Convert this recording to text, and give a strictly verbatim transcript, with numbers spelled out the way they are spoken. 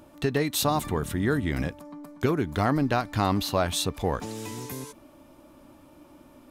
up-to-date software for your unit, go to garmin dot com slash support.